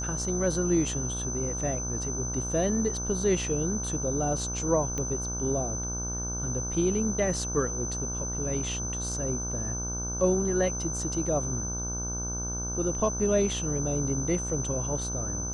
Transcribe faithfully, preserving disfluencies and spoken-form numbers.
passing resolutions to the effect that it would defend its position to the last drop of its blood, and appealing desperately to the population to save their own elected city government. But the population remained indifferent or hostile.